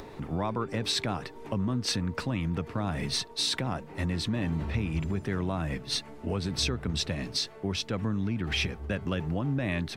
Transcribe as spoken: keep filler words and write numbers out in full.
Robert F. Scott, Amundsen claimed the prize. Scott and his men paid with their lives. Was it circumstance or stubborn leadership that led one man to